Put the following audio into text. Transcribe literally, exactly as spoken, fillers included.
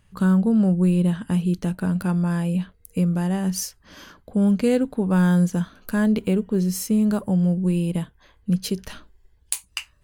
okukanga omubwira ah'eitaka nka maaya embaraasi kwonka erikubanza kandi erikuzisinga omu bwira ni cheetah.